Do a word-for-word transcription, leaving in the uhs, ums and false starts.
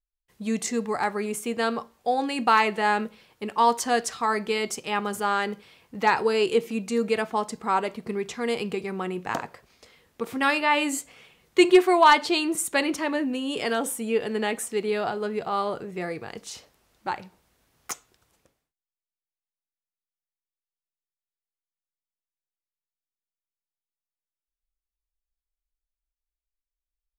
YouTube, wherever you see them. Only buy them in Ulta, Target, Amazon. That way, if you do get a faulty product, you can return it and get your money back. But for now, you guys, thank you for watching, spending time with me, and I'll see you in the next video. I love you all very much. Bye.